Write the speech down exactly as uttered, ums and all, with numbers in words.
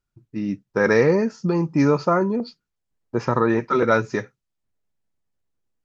Y tres veintidós años, desarrollé intolerancia.